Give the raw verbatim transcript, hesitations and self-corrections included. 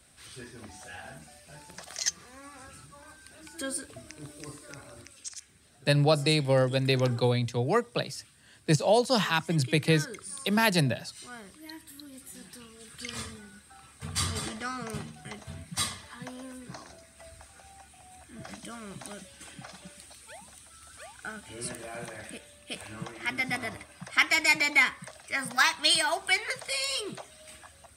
You say it's gonna be sad? Does it? Than what they were when they were going to a workplace. This also happens because, imagine this. What? We have to wait till the door. We don't. I, I know. I don't, but... Okay, so... Hey, hey, ha-da-da-da-da. Ha-da-da-da-da. Just let me open the thing.